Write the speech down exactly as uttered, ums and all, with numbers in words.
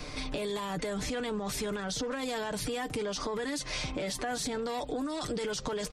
en la atención emocional. Subraya García que los jóvenes están siendo uno de los colectivos